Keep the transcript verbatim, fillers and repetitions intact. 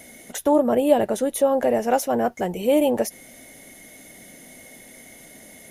üks Tuur Mariale ka suitsuanger ja rasvane Atlandi heeringas.